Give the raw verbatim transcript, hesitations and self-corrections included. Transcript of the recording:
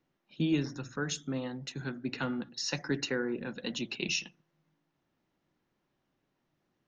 He is the first man to have become Secretary of Education.